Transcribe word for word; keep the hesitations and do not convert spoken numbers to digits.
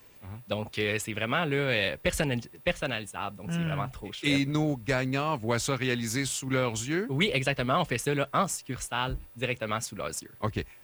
Mm-hmm. Donc, euh, c'est vraiment là, euh, personnali- personnalisable. Donc, c'est mm. vraiment trop chouette. Et nos gagnants voient ça réalisé sous leurs yeux? Oui, exactement. On fait ça là, en succursale, directement sous leurs yeux. OK.